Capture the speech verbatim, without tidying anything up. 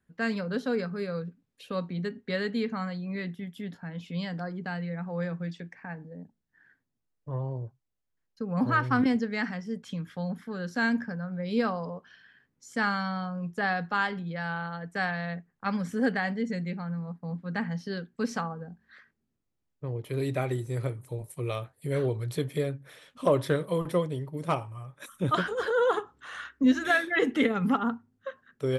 但有的时候也会有说别的别的地方的音乐剧剧团巡演到意大利，然后我也会去看这样。哦就文化方哦，面这边还是挺丰富的，虽然可能没有像在巴黎啊、在阿姆斯特丹这些地方那么丰富，但还是不少的。那我觉得意大利已经很丰富了，因为我们这边号称欧洲宁古塔嘛。你是在瑞典吗？